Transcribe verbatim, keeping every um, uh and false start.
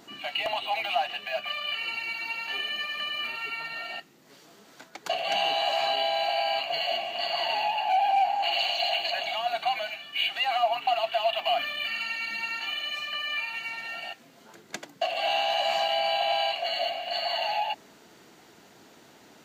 Verkehr muss umgeleitet werden. Zentrale kommen. Schwerer Unfall auf der Autobahn.